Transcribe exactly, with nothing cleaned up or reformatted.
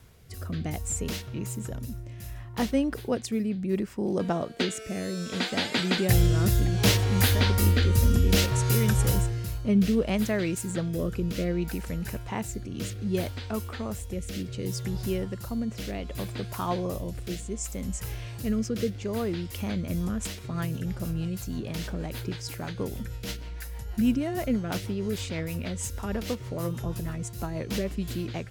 to combat safe racism. I think what's really beautiful about this pairing is that Lydia and Raffi have incredibly different lived experiences and do anti-racism work in very different capacities, yet across their speeches we hear the common thread of the power of resistance and also the joy we can and must find in community and collective struggle. Lydia and Raffi were sharing as part of a forum organized by refugee activists